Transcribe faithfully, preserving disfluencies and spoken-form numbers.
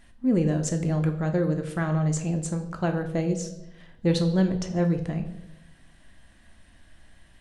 "Really, though," said the elder brother, with a frown on his handsome, clever face, "there's a limit to everything."